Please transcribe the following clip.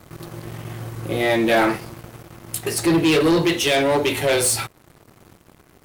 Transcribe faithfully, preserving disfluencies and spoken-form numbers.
And um, it's going to be a little bit general because